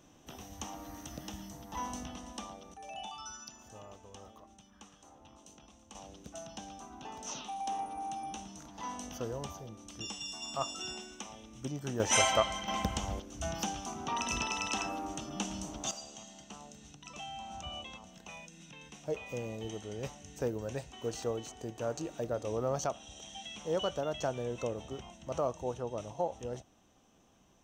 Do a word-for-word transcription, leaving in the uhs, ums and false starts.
さあどうなるか。さあよんセンチ、あ、無事クリアしました。はい、えー、ということでね、最後までね、ご視聴していただきありがとうございました。えー、よかったらチャンネル登録、または高評価の方よろしく。